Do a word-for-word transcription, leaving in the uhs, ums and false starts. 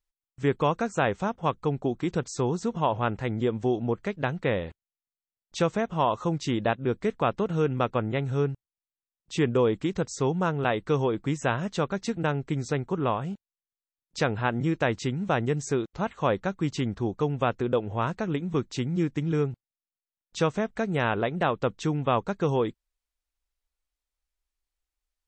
Việc có các giải pháp hoặc công cụ kỹ thuật số giúp họ hoàn thành nhiệm vụ một cách đáng kể. Cho phép họ không chỉ đạt được kết quả tốt hơn mà còn nhanh hơn. Chuyển đổi kỹ thuật số mang lại cơ hội quý giá cho các chức năng kinh doanh cốt lõi. Chẳng hạn như tài chính và nhân sự, thoát khỏi các quy trình thủ công và tự động hóa các lĩnh vực chính như tính lương. Cho phép các nhà lãnh đạo tập trung vào các cơ hội